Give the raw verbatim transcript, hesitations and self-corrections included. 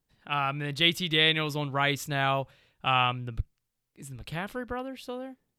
Um, and then J T Daniels on rice now. Um, the is the McCaffrey brother still there?